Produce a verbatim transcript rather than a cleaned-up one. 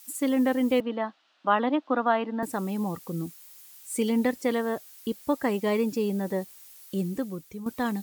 സിലിണ്ടറിന്റെ വില വളരെ കുറവായിരുന്ന സമയം ഓർക്കുന്നു. സിലിണ്ടർ ചെലവ് ഇപ്പോൾ കൈകാര്യം ചെയ്യുന്നത് എന്ത് ബുദ്ധിമുട്ടാണ്.